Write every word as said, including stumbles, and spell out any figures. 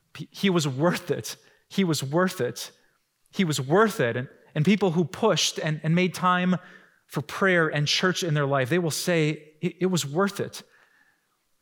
He was worth it. He was worth it. He was worth it. And, and people who pushed and, and made time for prayer and church in their life, they will say it, it was worth it.